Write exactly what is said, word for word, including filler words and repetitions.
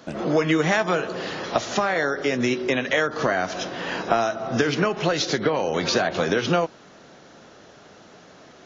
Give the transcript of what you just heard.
When you have a, a fire in the in an aircraft, uh, there's no place to go exactly. There's no